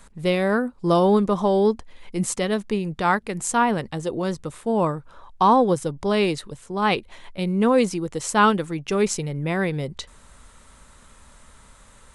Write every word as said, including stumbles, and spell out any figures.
There, lo and behold, instead of being dark and silent as it was before, all was ablaze with light and noisy with the sound of rejoicing and merriment.